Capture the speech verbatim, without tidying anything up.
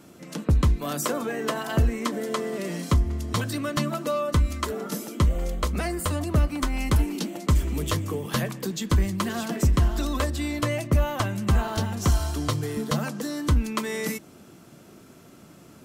Masovela alive Mutimani wangoni Mensoni magineti Mujhko hai tujh pe naaz Tu hai jeene ka andaz Tu mera din